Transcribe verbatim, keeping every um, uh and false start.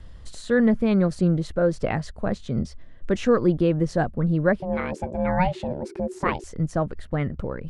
Sir Nathaniel seemed disposed to ask questions, but shortly gave this up when he recognized that the narration was concise and self-explanatory.